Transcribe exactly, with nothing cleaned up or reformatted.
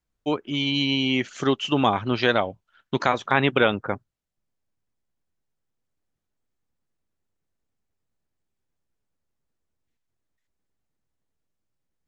O- E frutos do mar, no geral. No caso, carne branca.